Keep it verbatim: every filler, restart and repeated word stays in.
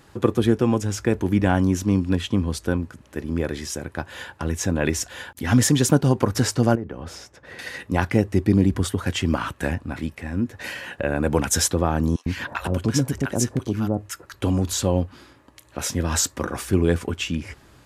Protože je to moc hezké povídání s mým dnešním hostem, kterým je režisérka Alice Nellis. Já myslím, že jsme toho procestovali dost. Nějaké tipy, milí posluchači, máte na víkend nebo na cestování, ale pojďme se teď podívat k tomu, co vlastně vás profiluje v očích.